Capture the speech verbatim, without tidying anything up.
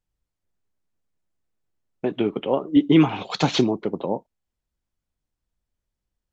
え、どういうこと？い、今の子たちもってこと？